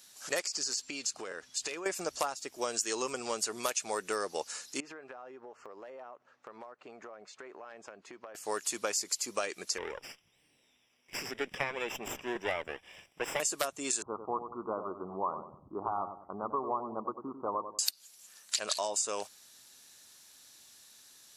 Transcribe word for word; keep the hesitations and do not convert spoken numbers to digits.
Next is a speed square. Stay away from the plastic ones. The aluminum ones are much more durable. These are invaluable for layout, for marking, drawing straight lines on two by four, two by six, two by eight material. This is a good combination screwdriver. What's nice about these is they're four screwdrivers in one. You have a number one, number two Phillips, and also